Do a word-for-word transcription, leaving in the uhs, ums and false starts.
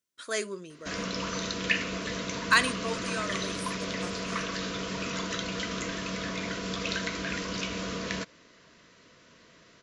play with me, bro. I need both of y'all to listen to the fucking